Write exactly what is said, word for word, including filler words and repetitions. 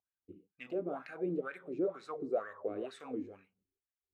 nindeeba abantu abaingi barikuza okuzaarwa kwa Yesu omujuni.